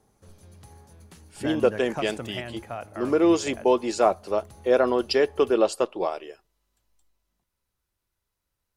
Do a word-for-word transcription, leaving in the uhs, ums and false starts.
Fin da tempi antichi, numerosi bodhisattva erano oggetto della statuaria.